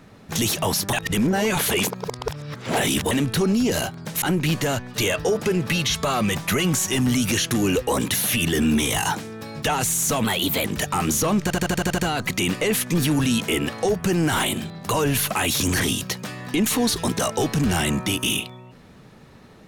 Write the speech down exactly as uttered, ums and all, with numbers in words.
aus dem bei einem Turnier. Anbieter der Open Beach Bar mit Drinks im Liegestuhl und vielem mehr. Das Sommerevent am Sonntag, den elften Juli in Open neun, Golf Eichenried. Infos unter open nine punkt de.